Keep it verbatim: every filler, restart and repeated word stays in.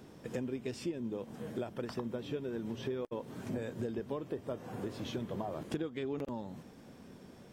enriqueciendo las presentaciones del Museo eh, del Deporte, esta decisión tomada. Creo que uno